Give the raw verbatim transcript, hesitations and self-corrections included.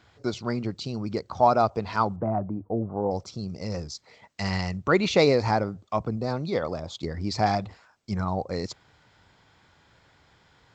this Ranger team, we get caught up in how bad the overall team is. And Brady Shea has had an up and down year last year. He's had, you know, it's